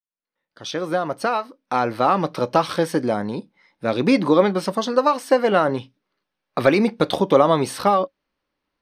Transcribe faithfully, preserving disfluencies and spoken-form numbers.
כאשר זה המצב, ההלוואה מטרתה חסד לעני, והריבית גורמת בסופו של דבר סבל לעני. אבל עם התפתחות עולם המסחר,